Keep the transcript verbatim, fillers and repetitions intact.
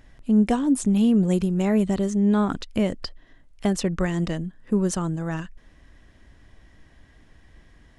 "In God's name, Lady Mary, that is not it," answered Brandon, who was on the rack.